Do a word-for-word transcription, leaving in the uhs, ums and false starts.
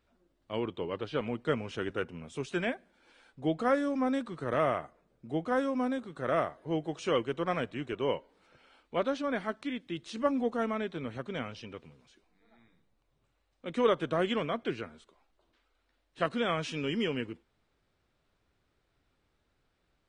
煽ると私はもう一回申し上げたいと思います。そしてね、誤解を招くから、誤解を招くから報告書は受け取らないと言うけど、私はね、はっきり言って一番誤解招いてるのはひゃくねん安心だと思いますよ。今日だって大議論になってるじゃないですか。ひゃくねん安心の意味をめぐって。